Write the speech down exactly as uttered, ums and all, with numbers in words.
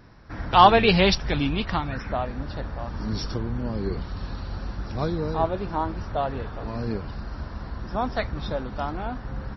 Ավելի հեշտ կլինի, քան այս տարին, ինչ է կարծում։ Ինձ թվում է, այո։ Այո, այո։ Ավելի հանգիստ տարի է կարծում։ Այո։ Ոնց եք նշելու տանը։